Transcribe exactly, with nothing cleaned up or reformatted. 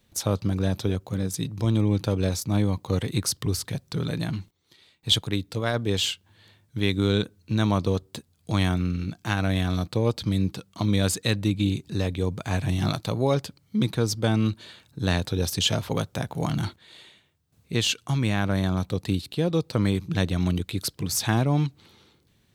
Szóval meg lehet, hogy akkor ez így bonyolultabb lesz, na jó, akkor x plusz kettő legyen. És akkor így tovább, és végül nem adott olyan árajánlatot, mint ami az eddigi legjobb árajánlata volt, miközben lehet, hogy azt is elfogadták volna. És ami árajánlatot így kiadott, ami legyen mondjuk x plusz három,